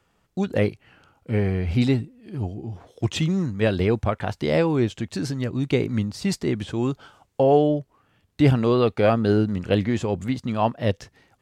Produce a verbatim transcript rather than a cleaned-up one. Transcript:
ud af øh, hele rutinen med at lave podcast. Det er jo et stykke tid siden, jeg udgav min sidste episode, og det har noget at gøre med min religiøse overbevisning om, at